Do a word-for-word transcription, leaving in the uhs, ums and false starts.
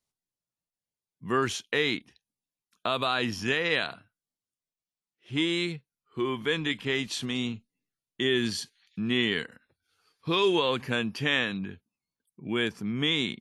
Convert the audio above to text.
Verse eight of Isaiah, he who vindicates me is near. Who will contend with me?